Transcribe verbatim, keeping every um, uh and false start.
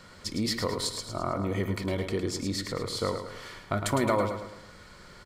East Coast. Uh, New Haven, Connecticut is East Coast. So uh, twenty dollars